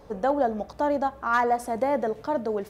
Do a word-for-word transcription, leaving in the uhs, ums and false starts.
الدولة المقترضة على سداد القرض والفلوس